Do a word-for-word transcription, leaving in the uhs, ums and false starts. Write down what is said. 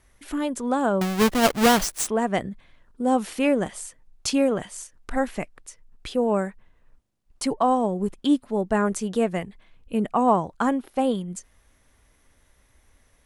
finds love without lust's leaven, love fearless, tearless, perfect, pure, to all with equal bounty given, in all unfeigned.